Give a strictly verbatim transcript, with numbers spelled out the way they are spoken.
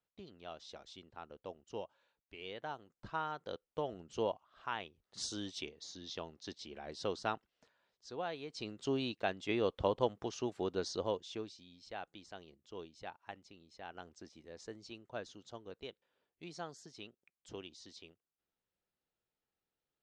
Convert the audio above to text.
定要小心他的动作，别让他的动作害师姐师兄自己来受伤。此外也请注意，感觉有头痛不舒服的时候，休息一下，闭上眼坐一下，安静一下，让自己的身心快速充个电。遇上事情，处理事情。